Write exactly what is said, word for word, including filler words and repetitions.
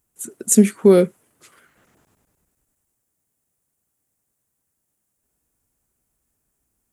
Z ziemlich cool.